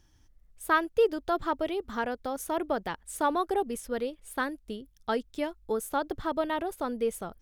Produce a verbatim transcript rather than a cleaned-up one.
ଶାନ୍ତିଦୂତ ଭାବରେ ଭାରତ ସର୍ବଦା ସମଗ୍ର ବିଶ୍ୱରେ ଶାନ୍ତି, ଐକ୍ୟ ଓ ସଦ୍‌ଭାବନାର ସନ୍ଦେଶ